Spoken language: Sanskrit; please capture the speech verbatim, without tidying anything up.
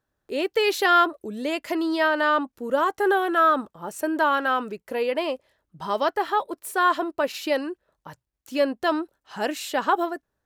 एतेषां उल्लेखनीयानां पुरातनानाम् आसन्दानां विक्रयणे भवतः उत्साहं पश्यन् अत्यन्तं हर्षः भवति।